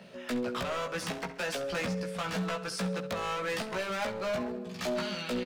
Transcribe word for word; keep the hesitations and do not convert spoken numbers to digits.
The club isn't the best place to find the lovers, so the bar is where I go. Mm.